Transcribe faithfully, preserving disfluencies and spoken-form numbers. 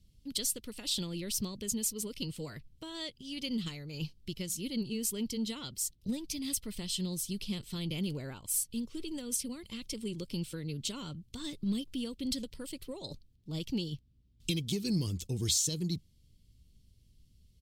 I'm just the professional your small business was looking for. But you didn't hire me because you didn't use LinkedIn Jobs. LinkedIn has professionals you can't find anywhere else, including those who aren't actively looking for a new job, but might be open to the perfect role, like me. In a given month, over seventy